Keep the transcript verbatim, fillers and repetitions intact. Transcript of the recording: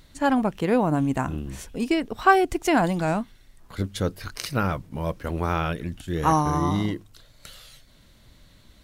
사랑받기를 원합니다. 음. 이게 화의 특징 아닌가요? 그렇죠. 특히나 뭐 병화 일주에 아. 거의